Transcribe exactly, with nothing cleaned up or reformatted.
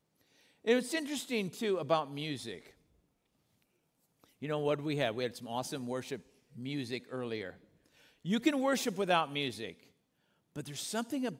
And it's interesting, too, about music. You know, what we had? We had some awesome worship music earlier. You can worship without music, but there's something about